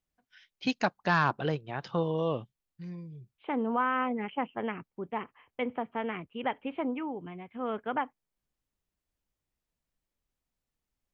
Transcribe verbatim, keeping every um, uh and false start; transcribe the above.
ที่กราบๆอะไรอย่างเงี้ยเธออืมฉันว่านะศาสนาพุทธอะเป็นศาสนาที่แบบที่ฉันอยู่มานะเธอก็แบบ